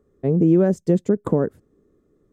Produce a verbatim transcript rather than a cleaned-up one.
The U S District Court